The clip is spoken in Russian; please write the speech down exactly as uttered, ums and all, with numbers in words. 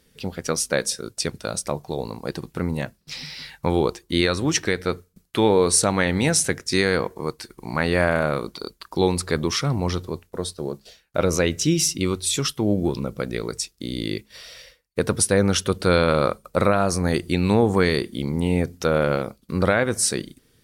кем хотел стать, тем-то стал клоуном. Это вот про меня. Вот. И озвучка – это то самое место, где вот моя вот клоунская душа может вот просто вот разойтись и вот все что угодно поделать. И это постоянно что-то разное и новое, и мне это нравится.